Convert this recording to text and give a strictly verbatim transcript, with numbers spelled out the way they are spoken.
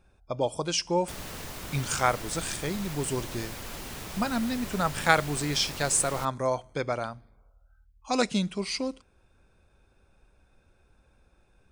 و با خودش گفت این خربوزه خیلی بزرگه، منم نمیتونم خربوزه شکسته رو همراه ببرم. حالا که اینطور شد